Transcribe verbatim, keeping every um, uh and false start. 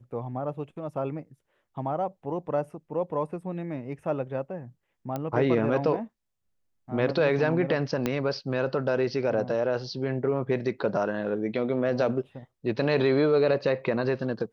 तो हमारा सोचो ना, साल में हमारा पूरा प्रोसेस पूरा प्रोसेस होने में एक साल लग जाता है। मान लो भाई पेपर दे हमें रहा हूँ तो, मैं। हाँ मेरे मैं तो तुम्हें एग्जाम सुनो की मेरा। टेंशन नहीं है, बस मेरा तो डर इसी का रहता हाँ। है यार, एसएसबी इंटरव्यू में फिर दिक्कत आ रहा है, क्योंकि मैं जब अच्छा। जितने रिव्यू वगैरह चेक किया ना, जितने तक